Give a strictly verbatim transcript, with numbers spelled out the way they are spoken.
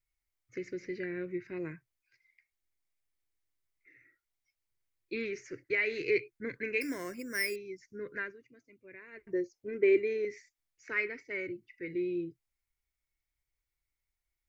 Não sei se você já ouviu falar. Isso. E aí, e- nu- ninguém morre, mas no- nas últimas temporadas, um deles sai da série. Tipo, ele